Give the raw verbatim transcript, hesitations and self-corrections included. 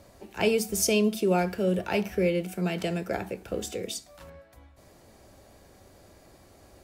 I used the same Q R code I created for my demographic posters.